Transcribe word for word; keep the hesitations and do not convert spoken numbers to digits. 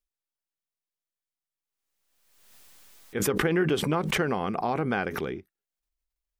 If the printer does not turn on automatically,